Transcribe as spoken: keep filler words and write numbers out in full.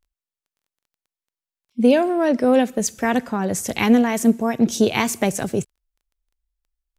The overall goal of this protocol is to analyze important key aspects of Ethereum